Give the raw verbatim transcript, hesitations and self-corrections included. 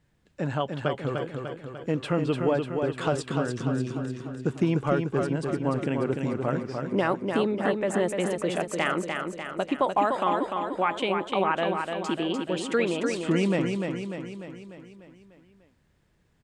and helped and by COVID in terms of what their customers need. The theme park business, people aren't going to go to theme parks. No, no, theme park business basically shuts down. But people are home watching a lot of T V or streaming. Streaming.